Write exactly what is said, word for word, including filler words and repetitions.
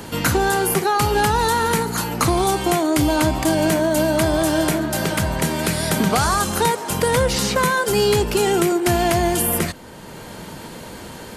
Қызғалдақ құбылады, бақытты жан екеуміз.